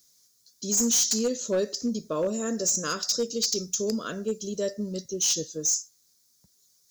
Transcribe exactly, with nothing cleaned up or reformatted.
Diesem Stil folgten die Bauherren des nachträglich dem Turm angegliederten Mittelschiffes.